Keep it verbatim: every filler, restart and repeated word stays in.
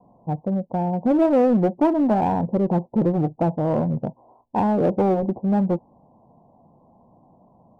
자, 그러니까 설명을 못 보는 거야. 걔를 다시 데리고 못 가서. 그래서 아 여보 우리 그만 보